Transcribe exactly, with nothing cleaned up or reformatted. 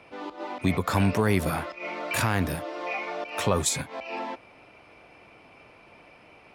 we become braver, kinder, closer.